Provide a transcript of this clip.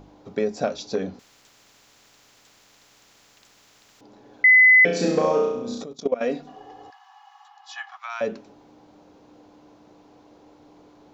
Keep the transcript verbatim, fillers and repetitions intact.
would be attached to. The fencing board was cut away to provide